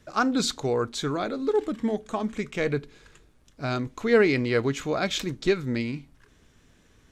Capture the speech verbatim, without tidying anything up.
underscore to write a little bit more complicated um, query in here, which will actually give me